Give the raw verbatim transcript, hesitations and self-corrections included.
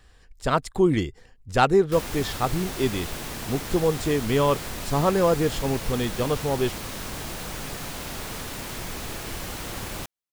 চাঁচকৈড়ে যাদের রক্তে স্বাধীন এদেশ, মুক্তমঞ্চে মেয়র শাহনেওয়াজের সমর্থনে জনসমাবেশ